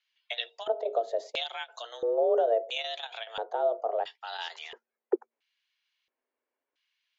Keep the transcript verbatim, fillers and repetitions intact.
El pórtico se cierra con un muro de piedra rematado por la espadaña.